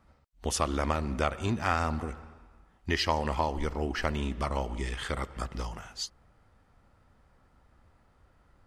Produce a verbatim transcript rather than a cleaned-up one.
مسلماً در این امر نشانه‌های روشنی برای خردمندان است.